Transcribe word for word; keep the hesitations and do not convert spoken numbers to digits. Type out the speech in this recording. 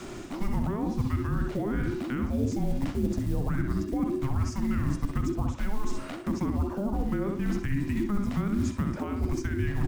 Rules have been very quiet, and also Baltimore Ravens. But there is some news. The Pittsburgh Steelers have signed Ricardo Matthews, a defensive end who spent time with the San Diego